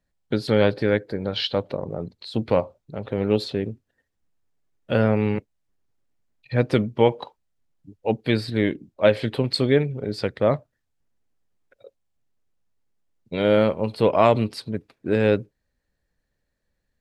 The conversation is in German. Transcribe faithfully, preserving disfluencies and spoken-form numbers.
Bist du ja direkt in der Stadt da und dann super, dann können wir loslegen. Ähm, Ich hätte Bock, obviously Eiffelturm zu gehen, ist ja klar. Äh, und so abends mit äh,